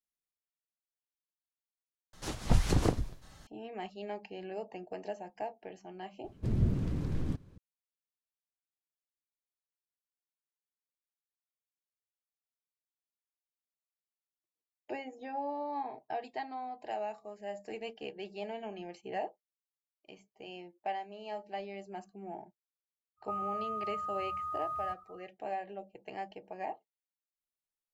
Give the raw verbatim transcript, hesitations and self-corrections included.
Sí, me imagino que luego te encuentras acá, personaje. Pues yo ahorita no trabajo, o sea, estoy de que de lleno en la universidad. Este, para mí Outlier es más como, como un ingreso extra para poder pagar lo que tenga que pagar.